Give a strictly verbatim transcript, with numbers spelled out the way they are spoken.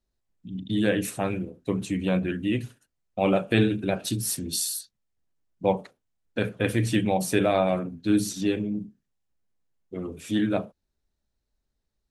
Il y a Ifrane, comme tu viens de le dire, on l'appelle la petite Suisse. Donc, eff- effectivement, c'est la deuxième euh, ville